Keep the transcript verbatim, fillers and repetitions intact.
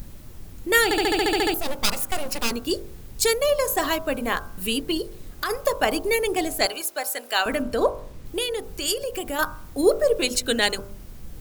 నా పరిష్కరించడానికి చెన్నైలో సహాయపడిన వీపీ అంత పరిజ్ఞానం గల సర్వీస్ పర్సన్ కావడంతో నేను తేలికగా ఊపిరి పీల్చుకున్నాను.